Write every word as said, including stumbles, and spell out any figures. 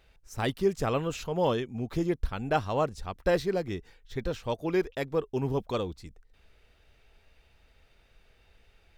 Cycle চালানোর সময় মুখে যে ঠাণ্ডা হাওয়ার ঝাপটা এসে লাগে সেটা সকলের একবার অনুভব করা উচিত।